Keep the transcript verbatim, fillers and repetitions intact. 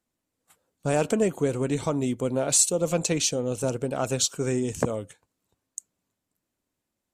Mae arbenigwyr wedi honni bod yna ystod o fanteision o dderbyn addysg ddwyieithog.